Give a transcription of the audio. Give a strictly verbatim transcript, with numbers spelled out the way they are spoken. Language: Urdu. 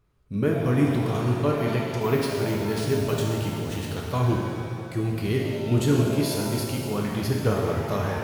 میں بڑی دکانوں پر الیکٹرانکس خریدنے سے بچنے کی کوشش کرتا ہوں کیونکہ مجھے ان کی سروس کی کوالٹی سے ڈر لگتا ہے۔